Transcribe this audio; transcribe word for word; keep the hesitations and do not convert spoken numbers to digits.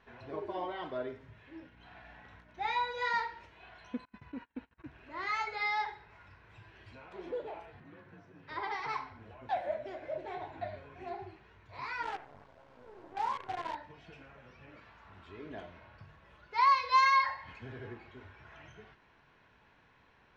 Don't fall down, buddy. Gino.